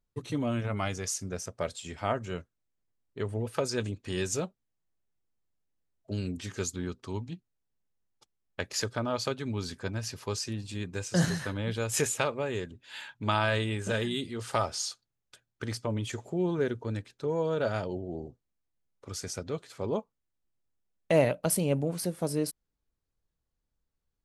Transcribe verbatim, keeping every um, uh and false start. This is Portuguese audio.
O que manja mais assim dessa parte de hardware, eu vou fazer a limpeza com dicas do YouTube. É que seu canal é só de música, né? Se fosse de dessas coisas também, eu já acessava ele. Mas aí eu faço principalmente o cooler, o conector, a- o processador que tu falou? É, assim, é bom você fazer